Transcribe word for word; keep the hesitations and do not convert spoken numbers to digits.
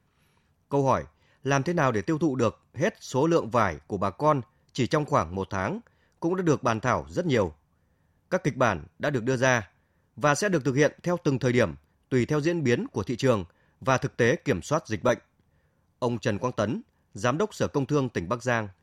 Câu hỏi, làm thế nào để tiêu thụ được hết số lượng vải của bà con chỉ trong khoảng một tháng cũng đã được bàn thảo rất nhiều. Các kịch bản đã được đưa ra và sẽ được thực hiện theo từng thời điểm, tùy theo diễn biến của thị trường và thực tế kiểm soát dịch bệnh. Ông Trần Quang Tấn, Giám đốc Sở Công Thương tỉnh Bắc Giang